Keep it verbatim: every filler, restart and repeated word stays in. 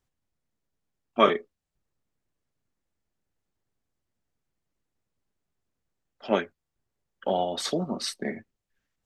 はい。はい。ああ、そうなんですね。